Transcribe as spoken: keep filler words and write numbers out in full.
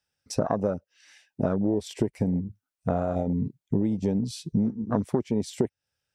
to other uh, war-stricken um, regions, unfortunately stricken